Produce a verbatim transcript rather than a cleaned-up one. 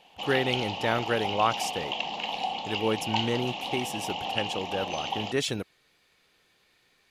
upgrading and downgrading lock state. It avoids many cases of potential deadlock. In addition, the